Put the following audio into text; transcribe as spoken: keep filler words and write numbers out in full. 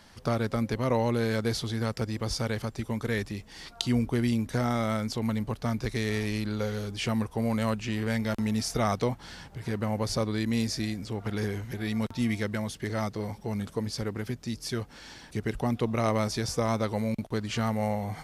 Portare tante parole, adesso si tratta di passare ai fatti concreti. Chiunque vinca, insomma, l'importante è che il, diciamo, il Comune oggi venga amministrato, perché abbiamo passato dei mesi, insomma, per, le, per i motivi che abbiamo spiegato con il commissario prefettizio, che per quanto brava sia stata comunque, diciamo,